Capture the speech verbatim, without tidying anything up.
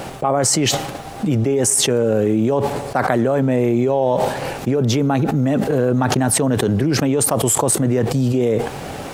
pavarësisht idejes që jo ta kalojme, jo, jo të gjejmë makinacione të ndryshme, jo status quo mediatike,